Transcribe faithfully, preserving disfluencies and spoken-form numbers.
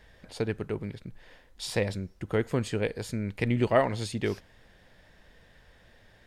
så er det på dopinglisten. Så sagde jeg sådan, du kan jo ikke få en syre, sådan, kanyl i røven, og så sige det jo.